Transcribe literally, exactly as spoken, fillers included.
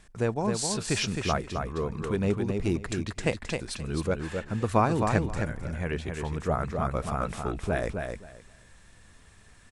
There was, there was sufficient, sufficient light in the room to enable the pig to detect this manoeuvre, and the vile temper inherited from the drowned mother found full play.